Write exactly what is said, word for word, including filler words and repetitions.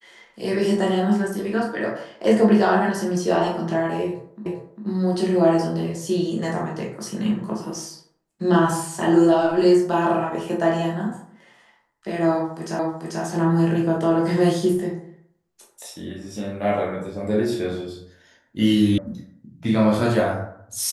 eh, vegetarianos los típicos, pero es complicado, al menos en mi ciudad, encontrar eh, muchos lugares donde sí netamente cocinen cosas más saludables barra vegetarianas, pero pucha, pucha, suena muy rico todo lo que me dijiste. Sí, sí, sí, no, realmente son deliciosos. Y digamos allá.